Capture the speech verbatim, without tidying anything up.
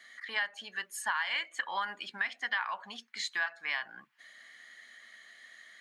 kreative Zeit und ich möchte da auch nicht gestört werden.